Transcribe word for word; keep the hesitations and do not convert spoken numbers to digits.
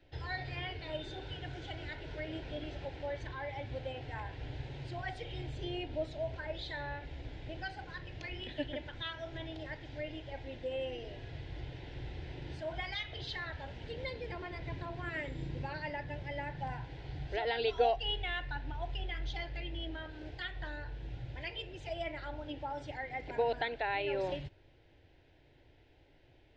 Order kay suki na po siya ni Ate Pearly Tiris of course sa R L Bodega. So as you can see, busokay siya. Because of Ate Pearly, pinapakaon man ni Ate Pearly every day. So lalaki siya. Tingnan niyo naman ang katawan. Diba? Alagang-alaga. Wala so, lang ligo. Okay na, pag ma-okay na ang shelter ni Ma'am Tata, manangit ni saya na amo ni Pao si R L. Buutan kayo.